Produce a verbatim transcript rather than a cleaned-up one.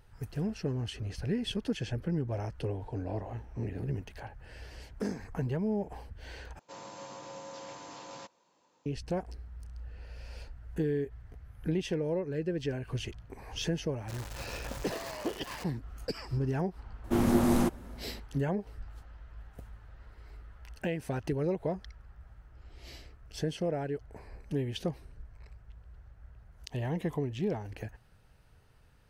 mettiamolo sulla mano sinistra. Lì sotto c'è sempre il mio barattolo con l'oro, eh? Non mi devo dimenticare. Andiamo a sinistra, eh, lì c'è l'oro, lei deve girare così, senso orario. Vediamo, andiamo, e infatti guardalo qua, senso orario, hai visto? E anche come gira anche.